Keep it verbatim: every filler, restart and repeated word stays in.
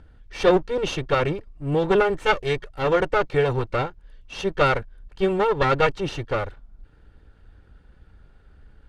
शौकीन शिकारी मोगलांचा एक आवडता खेळ होता, शिकार किंवा वाघाची शिकार.